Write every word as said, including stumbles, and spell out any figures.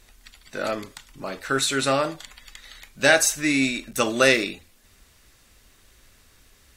um, my cursor's on, that's the delay.